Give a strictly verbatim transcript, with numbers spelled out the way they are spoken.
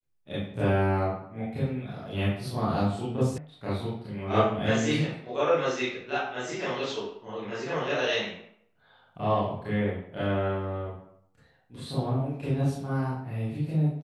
انت ممكن يعني تسمع صوت بس كصوت من اه، غير اي مزيكا، ميوزك؟ مجرد مزيكا، لا مزيكا من غير صوت، مزيكا من غير اغاني. اه اوكي. آه بص، هو انا ممكن اسمع، هي في كانت